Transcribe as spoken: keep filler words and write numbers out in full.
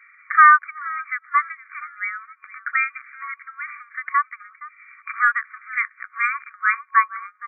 Call to find her pleasant sitting room and grant American wishes for company, and held up some minutes of red and white by